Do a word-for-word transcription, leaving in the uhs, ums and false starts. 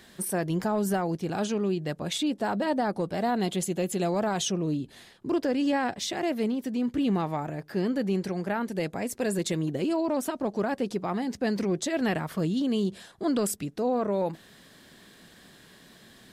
Însă, din cauza utilajului depășit, abia de a acopera necesitățile orașului, brutăria și-a revenit din primăvară, când, dintr-un grant de paisprezece mii de euro, s-a procurat echipament pentru cernerea făinii, un dospitor, o